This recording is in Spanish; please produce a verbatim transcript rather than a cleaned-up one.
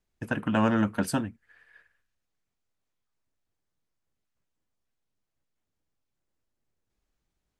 Estar con la mano en los calzones.